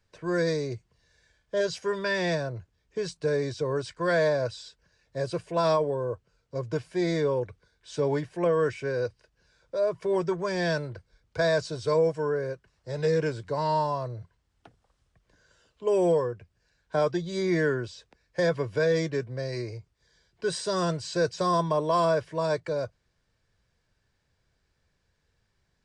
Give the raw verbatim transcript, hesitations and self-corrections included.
three. As for man, his days are as grass, as a flower of the field, so he flourisheth. Uh, for the wind passes over it, and it is gone. Lord, how the years have evaded me. The sun sets on my life like a